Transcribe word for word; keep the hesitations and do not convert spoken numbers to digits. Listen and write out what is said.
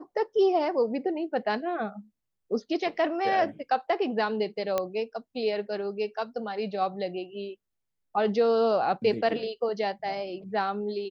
कब तक की है वो भी तो नहीं पता ना। उसके चक्कर में क्या है? कब तक एग्जाम देते रहोगे, कब क्लियर करोगे, कब तुम्हारी जॉब लगेगी। और जो पेपर देखिए, लीक हो जाता है, एग्जाम लीक